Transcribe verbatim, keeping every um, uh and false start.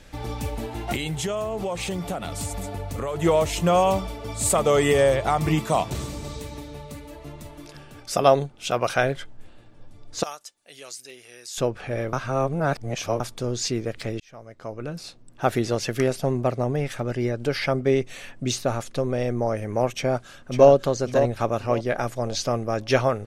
اینجا واشنگتن است. رادیو آشنا، صدای امریکا. سلام، شب خیر. ساعت یازده صبح و هم نقمش هفت و سی دقیقه شام کابل است. حفیظ آصفی هستم. برنامه خبری دوشنبه بیست و هفتم ماه مارچ با تازه ترین خبرهای افغانستان و جهان.